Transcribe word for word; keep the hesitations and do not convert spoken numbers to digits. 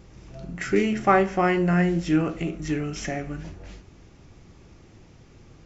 three five five nine Zero eight Zero seven